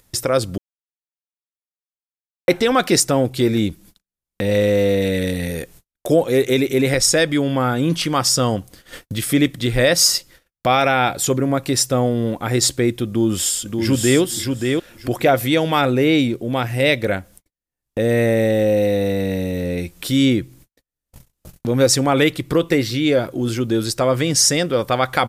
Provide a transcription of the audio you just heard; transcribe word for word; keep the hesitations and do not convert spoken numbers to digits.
Estrasburgo. Aí tem uma questão que ele, é, ele, ele recebe uma intimação de Philip de Hesse para, sobre uma questão a respeito dos, dos judeus, judeus, porque havia uma lei, uma regra é, que, vamos dizer assim, uma lei que protegia os judeus estava vencendo, ela estava acabando